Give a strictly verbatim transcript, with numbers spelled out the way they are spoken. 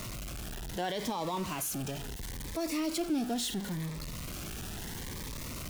داره تابان پس میده. با تعجب نگاش میکنم.